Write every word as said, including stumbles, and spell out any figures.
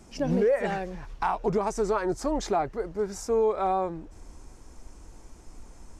Ich noch nichts nee. sagen. Ah, und du hast ja so einen Zungenschlag. Bist du... Ähm